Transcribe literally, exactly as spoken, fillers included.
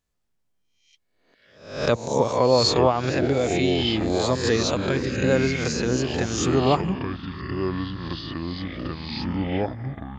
طب خلاص، هو عامة بيبقى فيه نظام زي سبتايتل كده لازم بس لازم تنزله لوحده.